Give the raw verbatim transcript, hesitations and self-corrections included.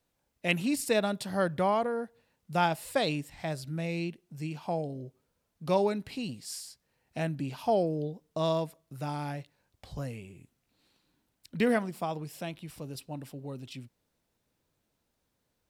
And he said unto her, Daughter, thy faith has made thee whole. Go in peace and be whole of thy plague. Dear Heavenly Father, we thank you for this wonderful word that you've